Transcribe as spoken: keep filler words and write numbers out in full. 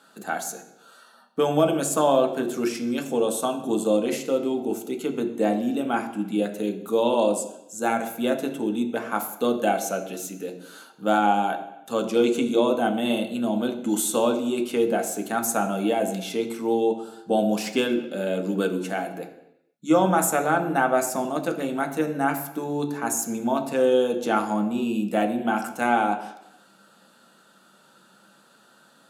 ترسه. به عنوان مثال پتروشیمی خراسان گزارش داده و گفته که به دلیل محدودیت گاز ظرفیت تولید به هفتاد درصد رسیده و تا جایی که یادمه این عامل دو سالیه که دست کم صنایع از این شکل رو با مشکل روبرو کرده. یا مثلا نوسانات قیمت نفت و تصمیمات جهانی در این مقطع